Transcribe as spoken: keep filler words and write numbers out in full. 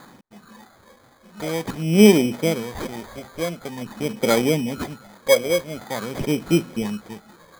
Ну, хорошая ассистентка, мы все втроем очень полезные, хорошие ассистенты.